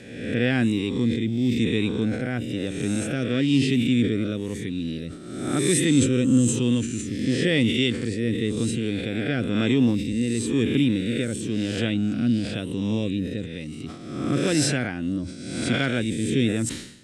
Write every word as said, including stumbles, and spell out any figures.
tre anni dei contributi per i contratti di apprendistato agli incentivi per il lavoro femminile. Ma queste misure non sono più sufficienti e il Presidente del Consiglio incaricato, Mario Monti, nelle sue prime dichiarazioni ha già annunciato nuovi interventi. Ma quali saranno? Si parla di pensioni di anzianità